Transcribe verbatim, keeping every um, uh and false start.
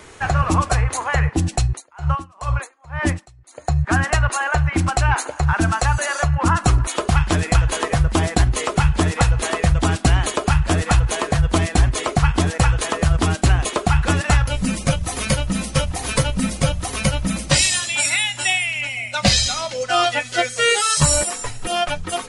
A todos los hombres y mujeres, a todos los hombres y mujeres, cadereando para adelante y para atrás, arremangando y arrempujando, cadereando, cadereando para adelante, cadereando, cadereando para atrás, cadereando, cadereando para adelante, cadereando, cadereando para atrás, cadereando. Mira mi gente, estamos una